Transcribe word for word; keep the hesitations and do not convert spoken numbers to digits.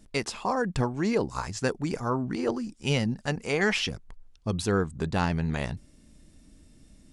"It's hard to realize that we are really in an airship," observed the Diamond Man.